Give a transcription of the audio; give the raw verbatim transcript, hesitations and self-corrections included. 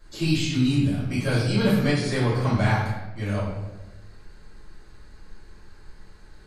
case you need them. Because even if Mitch is able to come back, you know,